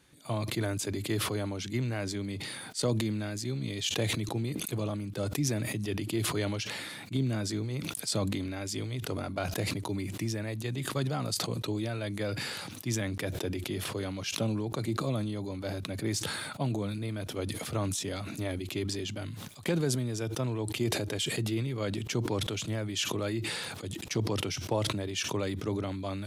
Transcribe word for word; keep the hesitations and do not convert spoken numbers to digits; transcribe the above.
A kilencedik évfolyamos gimnáziumi, szakgimnáziumi és technikumi, valamint a tizenegyedik évfolyamos gimnáziumi, szakgimnáziumi, továbbá technikumi tizenegyedik vagy választható jelleggel tizenkettedik évfolyamos tanulók, akik alanyi jogon vehetnek részt angol, német vagy francia nyelvi képzésben. A kedvezményezett tanulók kéthetes egyéni vagy csoportos nyelviskolai vagy csoportos partneriskolai programban